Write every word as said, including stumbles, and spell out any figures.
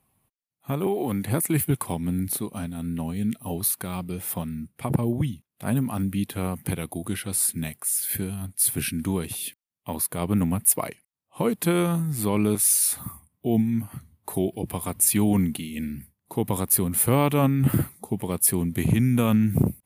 Hallo und herzlich willkommen zu einer neuen Ausgabe von Papa Wii, deinem Anbieter pädagogischer Snacks für zwischendurch. Ausgabe Nummer zwei. Heute soll es um Kooperation gehen. Kooperation fördern, Kooperation behindern